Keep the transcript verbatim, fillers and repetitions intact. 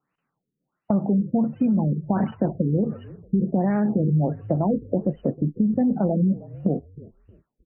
El Consorci Nou Parcs de Salut portarà a terme els treballs que s'especifiquen a l'annex u.